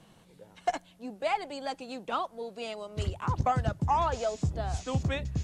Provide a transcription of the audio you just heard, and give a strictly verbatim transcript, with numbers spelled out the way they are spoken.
You better be lucky you don't move in with me. I'll burn up all your stuff. Stupid.